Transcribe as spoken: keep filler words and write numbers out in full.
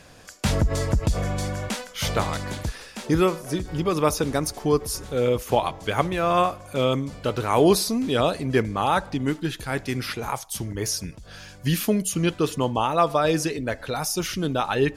Stark. Lieber Sebastian, ganz kurz äh, vorab. Wir haben ja ähm, da draußen ja in dem Markt die Möglichkeit, den Schlaf zu messen. Wie funktioniert das normalerweise in der klassischen, in der alten